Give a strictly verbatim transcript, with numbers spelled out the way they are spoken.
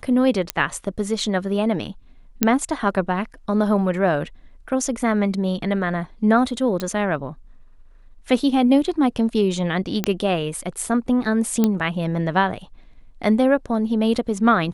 connoited thus the position of the enemy. Master Huckerback, on the homeward road, cross-examined me in a manner not at all desirable, for he had noted my confusion and eager gaze at something unseen by him in the valley, and thereupon he made up his mind